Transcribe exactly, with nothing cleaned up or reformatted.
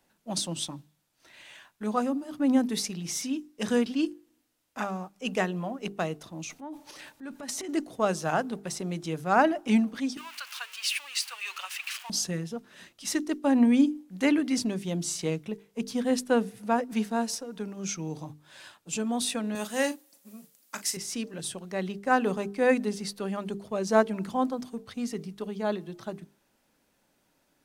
en son sein. Le royaume arménien de Cilicie relie euh, également, et pas étrangement, le passé des croisades, le passé médiéval, et une brillante tradition historiographique française qui s'est épanouie dès le dix-neuvième siècle et qui reste vivace de nos jours. Je mentionnerai, accessible sur Gallica, le recueil des historiens de croisade, une grande entreprise éditoriale et de traduction